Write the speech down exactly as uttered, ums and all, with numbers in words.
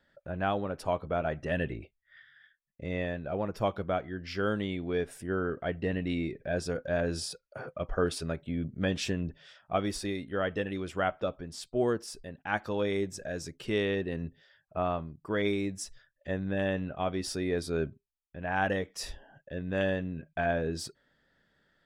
I now want to talk about identity. And I want to talk about your journey with your identity as a as a person. Like you mentioned, obviously your identity was wrapped up in sports and accolades as a kid and um, grades, and then obviously as a an addict, and then as